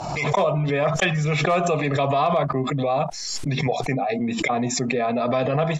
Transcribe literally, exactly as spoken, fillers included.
geworden wäre, weil ich so stolz auf den Rhabarberkuchen war. Und ich mochte ihn eigentlich gar nicht so gerne. Aber dann habe ich